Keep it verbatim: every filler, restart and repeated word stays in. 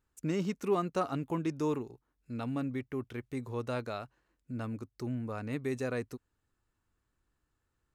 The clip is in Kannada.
ಸ್ನೇಹಿತ್ರು ಅಂತ ಅನ್ಕೊಂಡಿದ್ದೋರು ನಮ್ಮನ್ ಬಿಟ್ಟು ಟ್ರಿಪ್ಪಿಗ್ ಹೋದಾಗ ನಮ್ಗ್ ತುಂಬಾನೇ ಬೇಜಾರಾಯ್ತು.